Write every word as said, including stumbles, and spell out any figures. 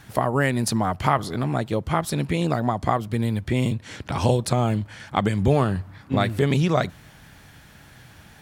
if I ran into my pops and I'm like, yo, Pop's in the pen? Like, my pop's been in the pen the whole time I've been born. Like, mm-hmm. feel me? He like,